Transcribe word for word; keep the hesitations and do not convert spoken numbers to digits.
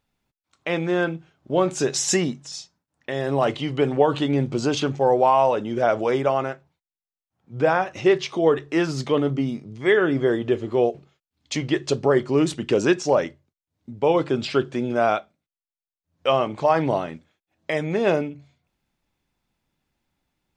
And then once it seats and like you've been working in position for a while and you have weight on it, that hitch cord is going to be very, very difficult to get to break loose because it's like boa constricting that um, climb line. And then